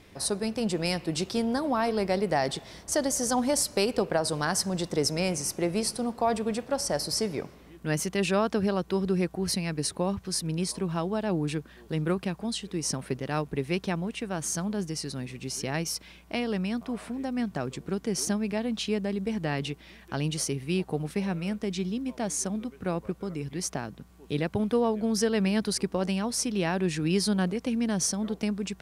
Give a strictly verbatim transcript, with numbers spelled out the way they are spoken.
Sob o entendimento de que não há ilegalidade, se a decisão respeita o prazo máximo de três meses previsto no Código de Processo Civil. No S T J, o relator do recurso em habeas corpus, ministro Raul Araújo, lembrou que a Constituição Federal prevê que a motivação das decisões judiciais é elemento fundamental de proteção e garantia da liberdade, além de servir como ferramenta de limitação do próprio poder do Estado. Ele apontou alguns elementos que podem auxiliar o juízo na determinação do tempo de